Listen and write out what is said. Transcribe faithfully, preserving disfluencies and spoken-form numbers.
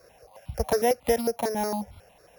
Показать Первый канал.